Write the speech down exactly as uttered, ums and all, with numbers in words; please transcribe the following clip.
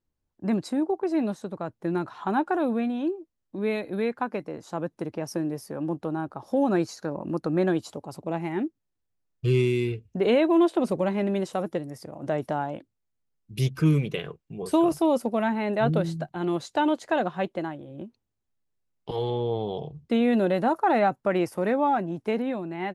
でも中国人の人とかってなんか鼻から上に、上、上かけて喋ってる気がするんですよ。もっとなんか頬の位置とか、もっと目の位置とかそこら辺。へえ、で、英語の人もそこら辺でみんな喋ってるんですよ。大体。鼻腔みたいなもんですか？そうそう、そこら辺で。あと、下、うん。あの、下の力が入ってないっああ、ていうので、だからやっぱりそれは似てるよねっ